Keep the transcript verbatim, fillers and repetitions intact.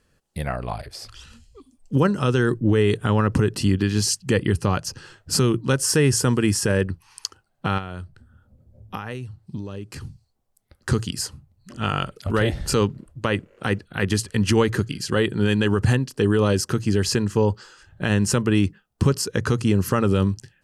in our lives. One other way I want to put it to you to just get your thoughts. So let's say somebody said, uh, I like cookies, uh, okay. right? So by I, I just enjoy cookies, right? And then they repent, they realize cookies are sinful, and somebody puts a cookie in front of them